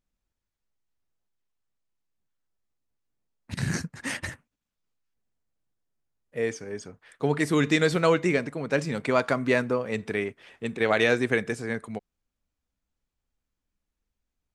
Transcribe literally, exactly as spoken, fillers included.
Eso, eso. Como que su ulti no es una ulti gigante como tal, sino que va cambiando entre, entre varias diferentes estaciones, como